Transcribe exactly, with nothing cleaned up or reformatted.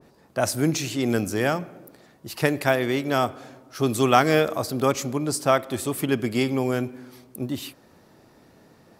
Das wünsche ich Ihnen sehr. Ich kenne Kai Wegner schon so lange aus dem Deutschen Bundestag durch so viele Begegnungen und ich